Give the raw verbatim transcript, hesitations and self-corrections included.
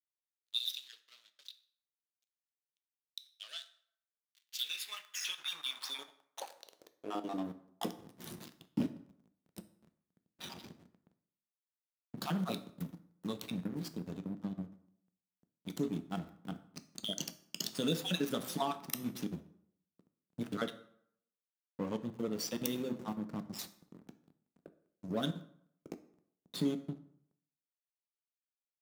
So this one should be YouTube. Um, kind of like looking interesting, but um, it could be. I don't know. I don't know. Yeah. So this one is the flocked YouTube. Right. We're hoping for the semi common comes. One, two.